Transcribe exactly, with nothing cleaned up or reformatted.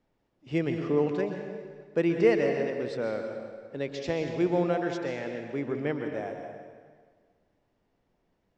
human cruelty, but he did it, and it was a, an exchange we won't understand, and we remember that.